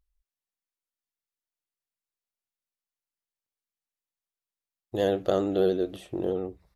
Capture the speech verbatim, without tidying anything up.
Yani ben de öyle düşünüyorum.